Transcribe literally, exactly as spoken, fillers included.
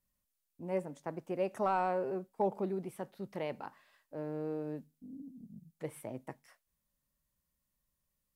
ne znam šta bi ti rekla, koliko ljudi sad tu treba. E, desetak.